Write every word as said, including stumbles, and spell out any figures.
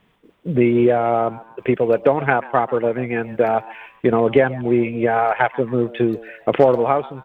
the, uh, the people that don't have proper living. And, uh, you know, again, we uh, have to move to affordable housing